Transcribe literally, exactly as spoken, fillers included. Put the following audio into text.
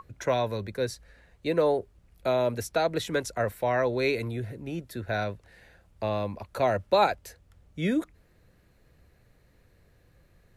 travel because, you know, um, the establishments are far away and you need to have um, a car. But you